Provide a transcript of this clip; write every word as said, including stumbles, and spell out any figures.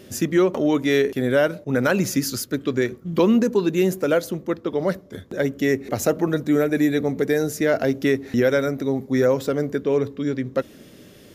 En principio hubo que generar un análisis respecto de dónde podría instalarse un puerto como este. Hay que pasar por el Tribunal de Libre Competencia, hay que llevar adelante con cuidadosamente todos los estudios de impacto.